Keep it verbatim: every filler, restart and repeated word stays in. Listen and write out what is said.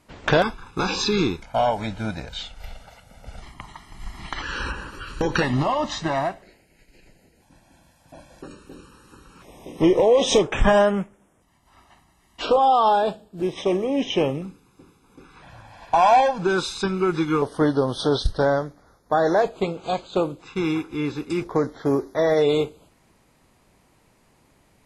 Okay, let's see how we do this. Okay, note that we also can try the solution of this single degree of freedom system by letting x of t is equal to a